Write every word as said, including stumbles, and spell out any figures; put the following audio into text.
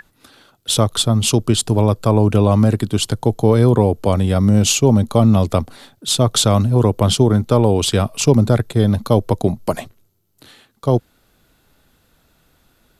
Saksan supistuvalla taloudella on merkitystä koko Euroopan ja myös Suomen kannalta. Saksa on Euroopan suurin talous ja Suomen tärkein kauppakumppani. Kaup-